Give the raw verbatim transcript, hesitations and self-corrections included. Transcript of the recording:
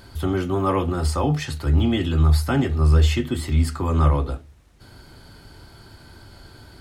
что международное сообщество немедленно встанет на защиту сирийского народа.